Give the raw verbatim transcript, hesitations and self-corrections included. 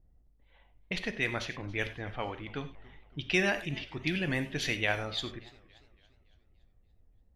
Este tema se convierte en favorito y queda indiscutiblemente sellada su